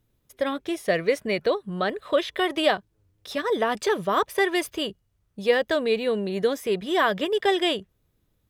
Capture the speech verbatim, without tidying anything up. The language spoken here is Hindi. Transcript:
रेस्तरां की सर्विस ने तो मन खुश कर दिया। क्या लाजवाब सर्विस थी! यह तो मेरी उम्मीदों से भी आगे निकल गई।